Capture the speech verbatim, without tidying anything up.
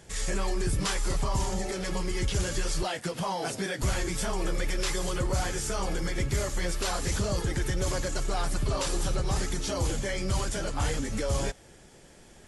And on this microphone, you can label me a killer just like Capone. I spit a grimy tone to make a nigga wanna ride a song, to make the girlfriends fly off their clothes, because they know I got the flies to flow. So tell them I'm in control. If they ain't know it, tell them I am the go.